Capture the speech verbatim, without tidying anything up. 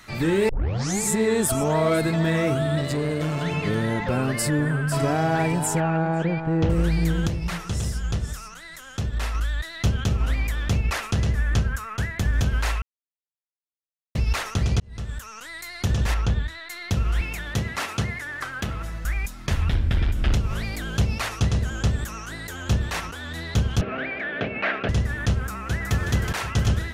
This is more than major. They're bound to die inside of this.